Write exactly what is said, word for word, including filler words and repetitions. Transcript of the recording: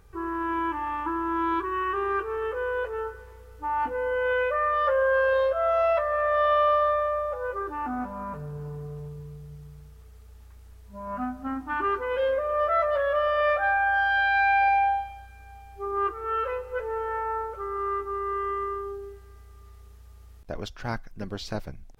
That was track number seven.